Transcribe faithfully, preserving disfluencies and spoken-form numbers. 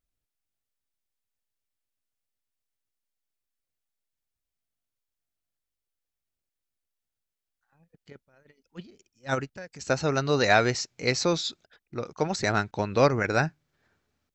Qué padre. Oye, y ahorita que estás hablando de aves, esos, lo- ¿cómo se llaman? Cóndor, ¿verdad?